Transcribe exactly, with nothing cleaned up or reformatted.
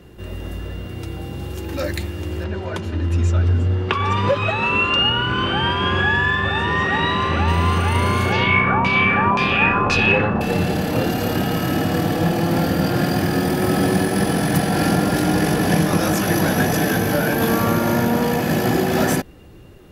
Look, I know what infinity sign is.